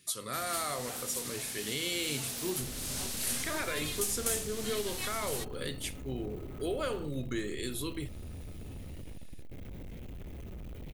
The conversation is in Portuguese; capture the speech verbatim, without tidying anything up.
uma atração mais diferente, tudo. Cara, aí quando você vai ver um real local, é tipo, ou é um Uber exorbitante